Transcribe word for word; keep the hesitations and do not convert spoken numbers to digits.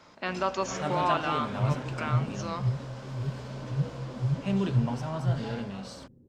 È andato a scuola a pranzo. 해물이 금방 상하잖아 여름에.